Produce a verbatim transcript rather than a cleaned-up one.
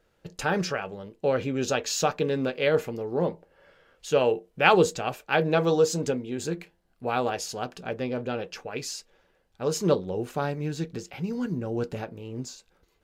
time traveling, or he was like sucking in the air from the room. So that was tough. I've never listened to music while I slept. I think I've done it twice. I listen to lo-fi music. Does anyone know what that means?